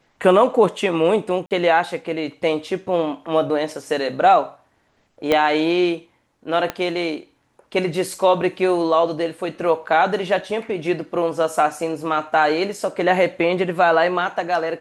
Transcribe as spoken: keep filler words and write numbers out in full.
que eu não curti muito, um que ele acha que ele tem tipo um- uma doença cerebral, e aí, na hora que ele, que ele descobre que o laudo dele foi trocado, ele já tinha pedido para uns assassinos matar ele, só que ele arrepende, ele vai lá e mata a galera